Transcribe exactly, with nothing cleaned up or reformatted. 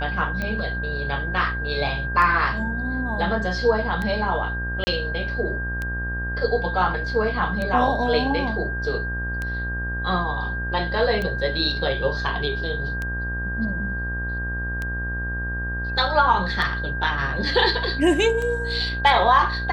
มันทำให้เหมือนมีน้ำหนักมีแรงต้านแล้วมันจะช่วยทำให้เราอ่ะเกร็งได้ถูกคืออุปกรณ์มันช่วยทำให้เราเกร็งได้ถูกจุดอ๋อมันก็เลยเหมือนจะดีกว่าโยคะนิดนึงต้องลองค่ะคุณปาง แต่ว่า